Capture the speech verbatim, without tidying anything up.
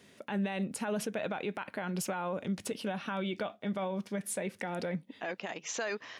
and then tell us a bit about your background as well, in particular how you got involved with safeguarding. Okay, so